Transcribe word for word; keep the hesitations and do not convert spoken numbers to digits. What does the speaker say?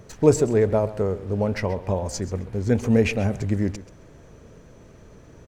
explicitly about the, the one-child policy, but there's information I have to give you.